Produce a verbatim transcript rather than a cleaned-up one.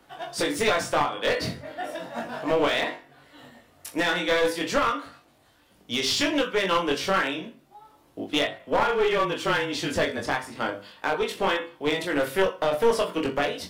So you see I started it. I'm aware. Now he goes, you're drunk. You shouldn't have been on the train. Well, yeah, why were you on the train? You should have taken the taxi home. At which point we enter into a, phil a philosophical debate